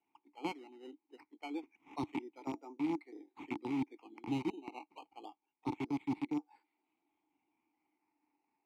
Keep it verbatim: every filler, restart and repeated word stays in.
italiano a nivel de hospitales, facilitará también que simplemente con el móvil, ahora basta la tarjeta física,